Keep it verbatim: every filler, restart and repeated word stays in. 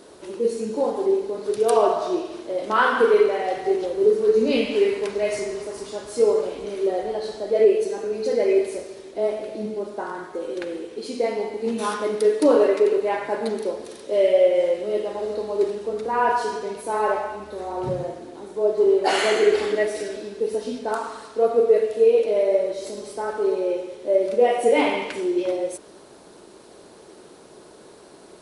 di questo incontro, dell'incontro di oggi, eh, ma anche del, del, dello svolgimento del congresso di questa associazione nel, nella città di Arezzo, nella provincia di Arezzo, è importante e, e ci tengo un pochino anche a ripercorrere quello che è accaduto. Eh, noi abbiamo avuto modo di incontrarci, di pensare appunto al, a, svolgere, a svolgere il congresso in, in questa città, proprio perché eh, ci sono stati eh, diversi eventi. Eh,